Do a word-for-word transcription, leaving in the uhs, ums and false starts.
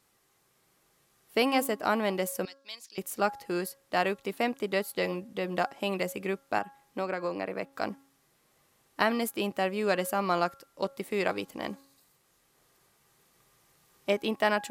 Fängelset användes som ett mänskligt slakthus där upp till femtio dödsdömda hängdes i grupper några gånger i veckan. Amnesty intervjuade sammanlagt åttiofyra vittnen. Ett internationellt